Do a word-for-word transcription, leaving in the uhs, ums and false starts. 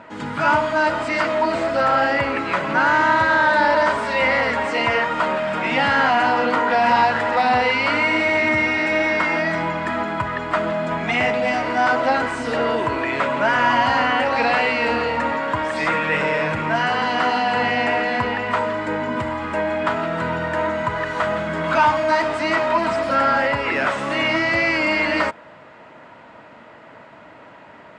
комнате пустой и на рассвете я в руках твоих медленно танцую на краю вселенной. В комнате пустой я